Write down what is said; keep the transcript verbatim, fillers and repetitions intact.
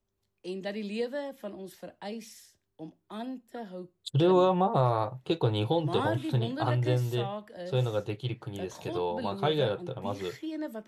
En dat die lewe van ons vereis om aan te hou。それはまあ、結構日本って本当に安全で、そういうのができる国ですけど、まあ海外だったらまず、